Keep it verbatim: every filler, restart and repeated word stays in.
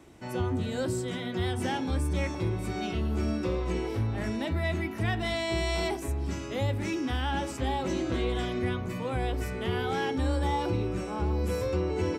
It's on the ocean as that moist air comes to me. I remember every crevice, every notch that we laid on ground before us. Now I know that we were lost.